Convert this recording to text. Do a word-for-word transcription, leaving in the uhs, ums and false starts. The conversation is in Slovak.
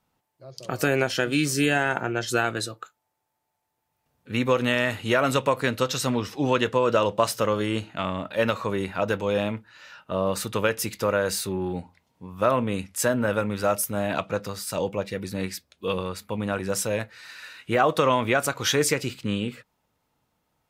A to je naša vízia a náš záväzok. Výborne. Ja len zopakujem to, čo som už v úvode povedal o pastorovi Enochovi Adeboyem. Sú to veci, ktoré sú veľmi cenné, veľmi vzácne a preto sa oplatí, aby sme ich spomínali zase. Je autorom viac ako šesťdesiat kníh.